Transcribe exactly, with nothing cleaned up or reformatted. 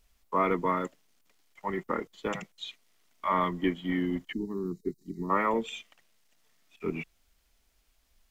divided by twenty-five cents um, gives you two hundred fifty miles. So just